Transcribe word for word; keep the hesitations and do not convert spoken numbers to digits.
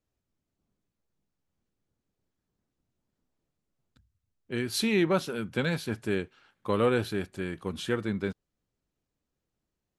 Eh, sí, vas, eh, tenés este, colores este, con cierta intensidad.